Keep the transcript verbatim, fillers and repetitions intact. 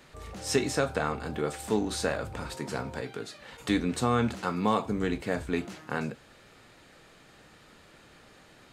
Sit yourself down and do a full set of past exam papers. Do them timed and mark them really carefully, and